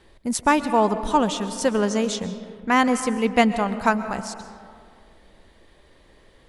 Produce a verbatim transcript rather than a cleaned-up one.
In spite of all the polish of civilization, man is simply bent on conquest.